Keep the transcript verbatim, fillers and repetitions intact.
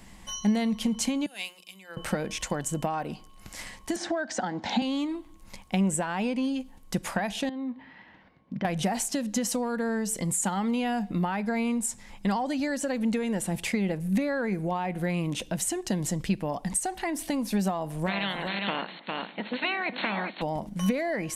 And then continuing in your approach towards the body. This works on pain, anxiety, depression, digestive disorders, insomnia, migraines. In all the years that I've been doing this, I've treated a very wide range of symptoms in people, and sometimes things resolve right on, right on spot. It's very powerful, very